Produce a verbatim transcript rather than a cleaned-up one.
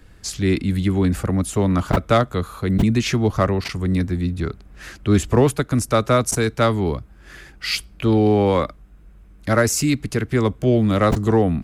и в его информационных атаках ни до чего хорошего не доведет. То есть просто констатация того, что Россия потерпела полный разгром